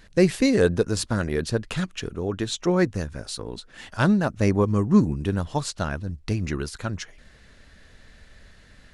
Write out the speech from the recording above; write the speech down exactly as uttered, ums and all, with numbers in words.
They feared that the Spaniards had captured or destroyed their vessels, and that they were marooned in a hostile and dangerous country.